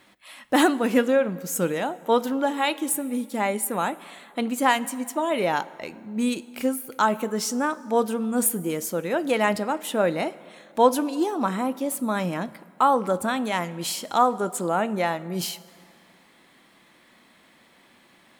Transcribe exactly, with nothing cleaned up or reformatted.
Ben bayılıyorum bu soruya. Bodrum'da herkesin bir hikayesi var. Hani bir tane tweet var ya, bir kız arkadaşına Bodrum nasıl diye soruyor. Gelen cevap şöyle: Bodrum iyi ama herkes manyak. Aldatan gelmiş, aldatılan gelmiş.